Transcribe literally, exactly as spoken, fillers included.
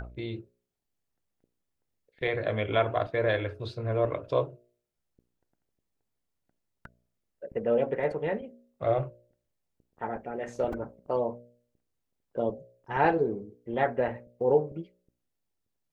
في فرقة من الأربع فرق اللي في نص نهائي دوري الأبطال. في الدوريات بتاعتهم يعني؟ اه عملت عليه السؤال ده. اه طب هل اللاعب ده أوروبي؟